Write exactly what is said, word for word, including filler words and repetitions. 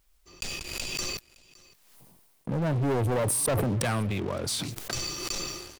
And then here is where that second down beat was.